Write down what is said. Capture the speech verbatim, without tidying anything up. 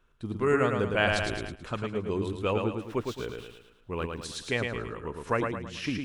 To the bird on the basket, the coming of those velvet footsteps were like the scamper of a frightened sheep